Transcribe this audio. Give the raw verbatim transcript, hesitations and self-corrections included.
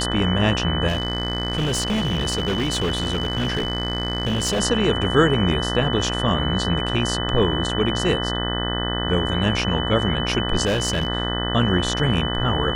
be imagined that, from the scantiness of the resources of the country, the necessity of diverting the established funds in the case supposed would exist, though the national government should possess an unrestrained power of